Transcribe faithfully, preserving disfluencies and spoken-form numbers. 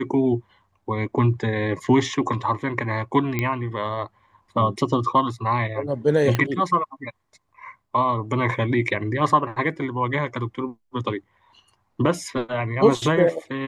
مسكه وكنت في وشه، وكنت حرفيا كان هياكلني يعني. ف فاتسطرت خالص معايا يعني. ربنا يمكن دي يحميك. اصعب الحاجات. اه ربنا يخليك، يعني دي اصعب الحاجات اللي بواجهها كدكتور بيطري. بس يعني انا بص، شايف